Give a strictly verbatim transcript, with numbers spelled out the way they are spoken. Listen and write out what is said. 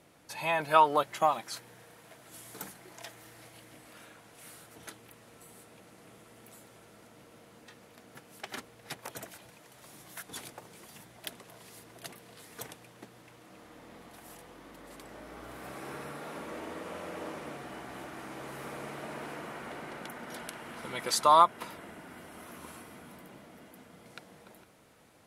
It's handheld electronics. Make a stop.